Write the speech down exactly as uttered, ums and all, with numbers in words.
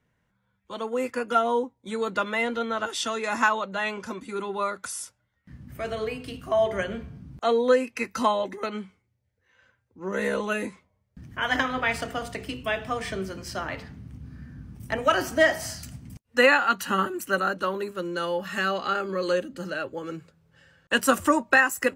But a week ago, you were demanding that I show you how a dang computer works. For the leaky cauldron. A leaky cauldron? Really? How the hell am I supposed to keep my potions inside? And what is this? There are times that I don't even know how I'm related to that woman. It's a fruit basket